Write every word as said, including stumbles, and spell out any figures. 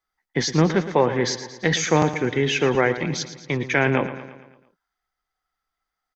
He is noted for his extrajudicial writings in the journal.